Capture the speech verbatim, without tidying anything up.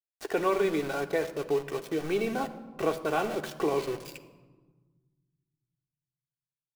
Els que no arribin a aquesta puntuació mínima restaran exclosos.